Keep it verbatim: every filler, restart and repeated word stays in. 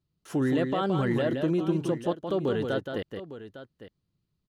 फुडलें पान म्हणल्यार तुमी तुमचो पत्तो बरयतात तें.